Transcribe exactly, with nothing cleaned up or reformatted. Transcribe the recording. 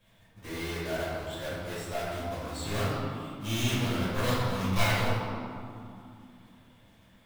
de dar a conocer qué es la información y bueno, me puedo comunicar